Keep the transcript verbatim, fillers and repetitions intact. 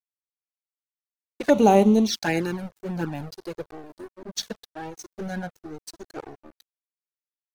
Die verbleibenden steinernen Fundamente der Gebäude wurden schrittweise von der Natur zurückerobert.